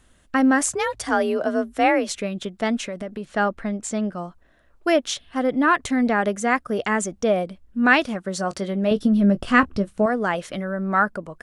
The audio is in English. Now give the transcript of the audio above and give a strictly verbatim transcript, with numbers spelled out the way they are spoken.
I must now tell you of a very strange adventure that befell Prince Zingle, which, had it not turned out exactly as it did, might have resulted in making him a captive for life in a remarkable